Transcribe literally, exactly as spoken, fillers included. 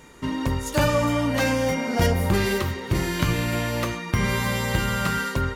Stone in love with